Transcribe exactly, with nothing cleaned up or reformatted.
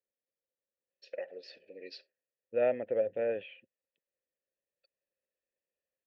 صراحة لسه في الريسة. لا ما تابعتهاش.